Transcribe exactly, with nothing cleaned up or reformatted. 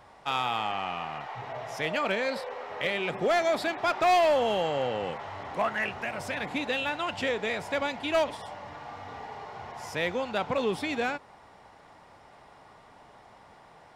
Ah, señores, el juego se empató con el tercer hit en la noche de Esteban Quiroz. Segunda producida.